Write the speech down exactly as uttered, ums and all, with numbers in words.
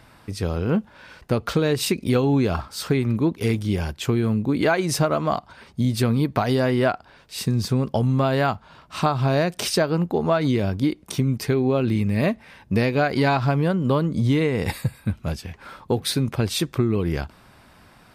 절. 더 클래식 여우야, 서인국 애기야, 조용구 야 이 사람아, 이정희 바야야, 신승훈 엄마야, 하하의 키 작은 꼬마 이야기, 김태우와 리네 내가 야 하면 넌 예. 맞아요. 옥순팔씨 블로리아.